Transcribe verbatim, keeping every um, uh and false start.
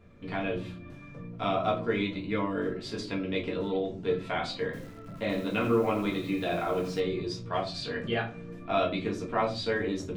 You kind of uh, upgrade your system to make it a little bit faster. And the number one way to do that, I would say, is the processor. Yeah. Uh, because the processor is the